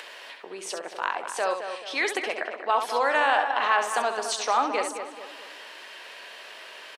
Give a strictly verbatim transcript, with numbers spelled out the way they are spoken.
recertified. So here's the kicker. While Florida has some of the strongest